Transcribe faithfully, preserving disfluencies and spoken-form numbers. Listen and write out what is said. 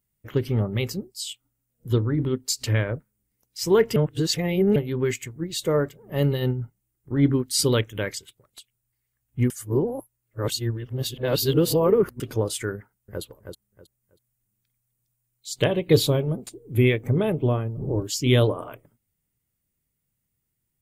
Clicking on Maintenance, the Reboot tab, selecting the position that you wish to restart, and then reboot selected access points. You will see the cluster as well as, as, as static assignment via command line or C L I.